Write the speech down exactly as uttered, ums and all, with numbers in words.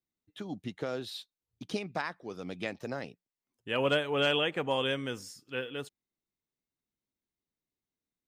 too, because he came back with him again tonight. Yeah, what I what I like about him is let's